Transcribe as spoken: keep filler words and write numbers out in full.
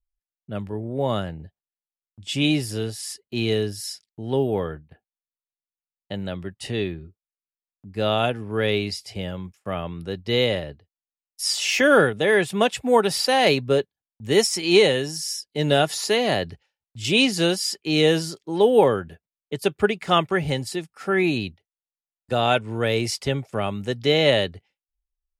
Number one, Jesus is Lord. And number two, God raised him from the dead. Sure, there is much more to say, but this is enough said. Jesus is Lord. It's a pretty comprehensive creed. God raised him from the dead.